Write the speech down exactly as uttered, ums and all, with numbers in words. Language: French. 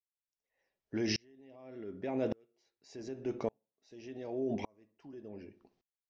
Le général Bernadotte, ses aides de camp, ses généraux ont bravé tous les dangers.